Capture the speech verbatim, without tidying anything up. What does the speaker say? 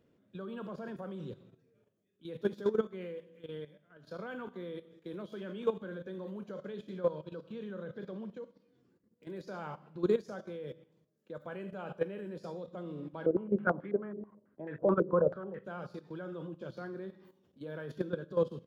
lo vino a pasar en familia. Y estoy seguro que eh, al Serrano, que, que no soy amigo, pero le tengo mucho aprecio y lo, y lo quiero y lo respeto mucho, en esa dureza que, que aparenta tener, en esa voz tan varonil y tan firme, en el fondo del corazón está circulando mucha sangre, y agradeciéndole a todos ustedes.